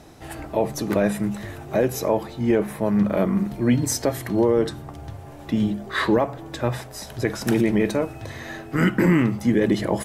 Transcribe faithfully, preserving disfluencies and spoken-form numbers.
aufzugreifen, als auch hier von ähm, Real Stuffed World die Shrub Tufts sechs Millimeter. Die werde ich auch